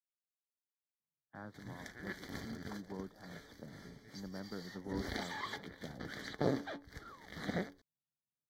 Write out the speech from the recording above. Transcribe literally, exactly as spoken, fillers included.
Asimov was a C E Wodehouse fan and a member of the Wodehouse Society.